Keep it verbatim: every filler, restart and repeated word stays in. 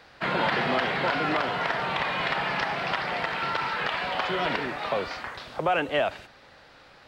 Come on, big money. Come on, big money. two hundred. Close. How about an F?